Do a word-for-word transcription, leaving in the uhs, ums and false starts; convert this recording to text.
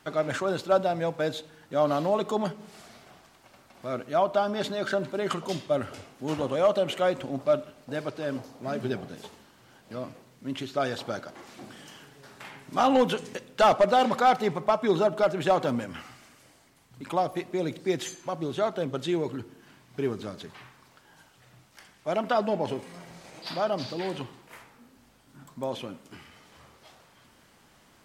Tā kā mēs šodien strādājam jau pēc jaunā nolikuma par jautājumu iesniegšanu priekšlikumu, par uzdoto jautājumu skaitu un par debatēm, laiku debatēs. Jo viņš ir stājies spēkā. Man lūdzu, tā, par darba kārtību, par papildus darba kārtības jautājumiem. Ir klāt pielikt pieci papildus jautājumi par dzīvokļu privatizāciju. Varam tādu nobalsot? Varam, tā lūdzu. Balsojam.